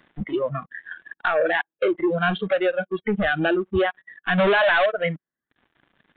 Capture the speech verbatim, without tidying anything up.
veintiuno. Ahora, el Tribunal Superior de Justicia de Andalucía anula la orden